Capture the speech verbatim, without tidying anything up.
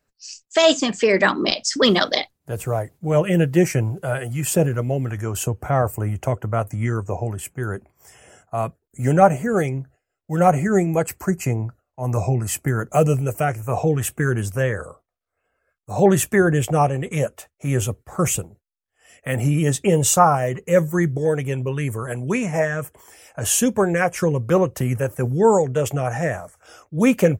Faith and fear don't mix. We know that. That's right. Well, in addition, uh, you said it a moment ago so powerfully. You talked about the year of the Holy Spirit. Uh, you're not hearing, we're not hearing much preaching on the Holy Spirit other than the fact that the Holy Spirit is there. The Holy Spirit is not an it. He is a person. And he is inside every born-again believer. And we have a supernatural ability that the world does not have. We can